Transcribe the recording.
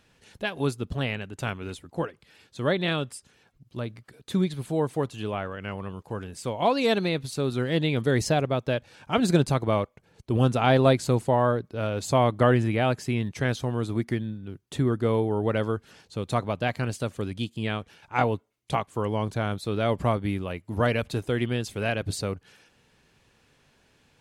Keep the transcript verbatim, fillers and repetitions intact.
That was the plan at the time of this recording. So right now it's like two weeks before fourth of July right now when I'm recording this. So all the anime episodes are ending. I'm very sad about that. I'm just going to talk about the ones I like so far. Uh, saw Guardians of the Galaxy and Transformers a week or two ago or whatever. So talk about that kind of stuff for the geeking out. I will talk for a long time, so that would probably be like right up to thirty minutes for that episode.